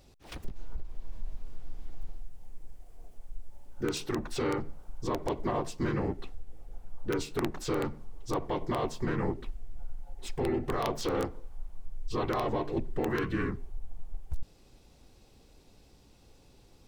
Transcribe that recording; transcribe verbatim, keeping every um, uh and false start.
Destrukce za patnáct minut. Destrukce za patnáct minut. Spolupráce. Zadávat odpovědi.